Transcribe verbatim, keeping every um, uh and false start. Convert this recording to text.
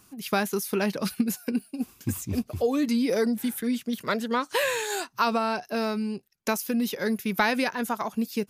Ich weiß, das ist vielleicht auch ein bisschen, ein bisschen oldie, irgendwie fühle ich mich manchmal. Aber ähm, das finde ich irgendwie, weil wir einfach auch nicht